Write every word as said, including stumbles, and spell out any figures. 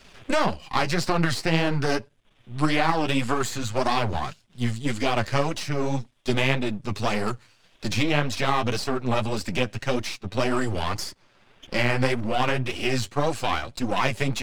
No, I just understand that reality versus what I want. You've, you've got a coach who demanded the player. The G M's job at a certain level is to get the coach the player he wants, and they wanted his profile. Do I think